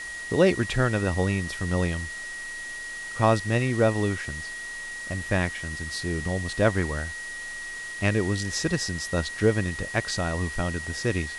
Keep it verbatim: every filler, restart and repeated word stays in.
The late return of the Hellenes from Ilium caused many revolutions, and factions ensued almost everywhere, and it was the citizens thus driven into exile who founded the cities.